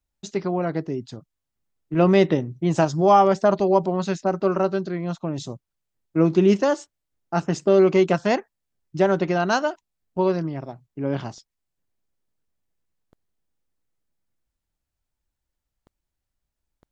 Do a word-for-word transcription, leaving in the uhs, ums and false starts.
este que vuela que te he dicho. Lo meten, piensas, buah, va a estar todo guapo, vamos a estar todo el rato entretenidos con eso. Lo utilizas, haces todo lo que hay que hacer, ya no te queda nada, juego de mierda, y lo dejas.